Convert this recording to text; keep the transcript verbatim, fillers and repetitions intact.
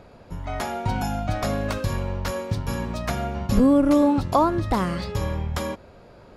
Burung onta.